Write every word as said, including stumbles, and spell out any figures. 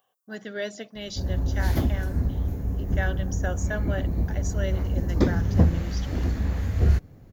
With the resignation of Chatham, he found himself somewhat isolated in the Grafton ministry.